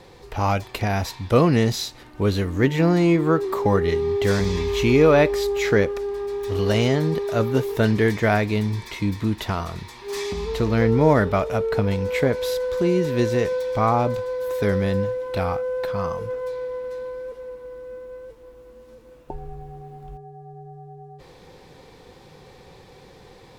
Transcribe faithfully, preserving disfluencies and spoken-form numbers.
podcast bonus was originally recorded during the GeoX trip Land of the Thunder Dragon to Bhutan. To learn more about upcoming trips, please visit bob thurman dot com.